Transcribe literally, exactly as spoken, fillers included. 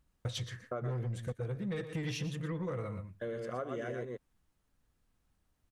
Açık gördüğümüz kadarıyla değil mi? Hep girişimci bir ruhu var adamın. Evet abi yani